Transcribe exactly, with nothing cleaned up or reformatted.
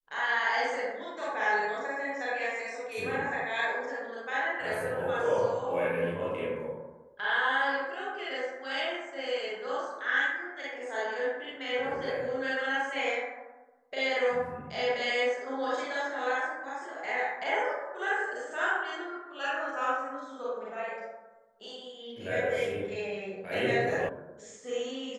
a ese punto, Carlos, no sé si sabías eso, que iban a Sí, sacar un segundo parte, pero ¿hace eso poco o en el pasó. mismo tiempo? Ah, yo creo que después de dos años de que salió el primero, Ok. según lo iban a hacer, pero Ujú. en vez, como Chita se va al espacio, era, era muy popular, se se estaba volviendo muy popular cuando estaban haciendo sus documentarios. Y Claro, fíjate sí. que Ahí en verdad, empezó. sí,